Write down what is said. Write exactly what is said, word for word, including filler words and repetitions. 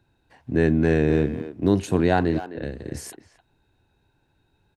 ن- ن- ننشر يعني ال-